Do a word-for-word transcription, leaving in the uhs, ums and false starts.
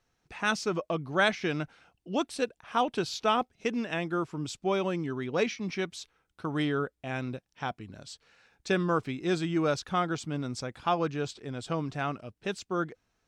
passive aggression looks at how to stop hidden anger from spoiling your relationships, career, and happiness. Tim Murphy is a U S congressman and psychologist in his hometown of Pittsburgh.